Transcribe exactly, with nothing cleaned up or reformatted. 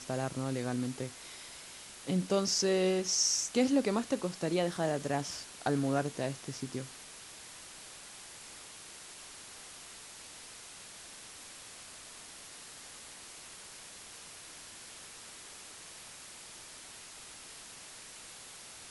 instalar, ¿no? Legalmente. Entonces, ¿qué es lo que más te costaría dejar atrás al mudarte a este sitio?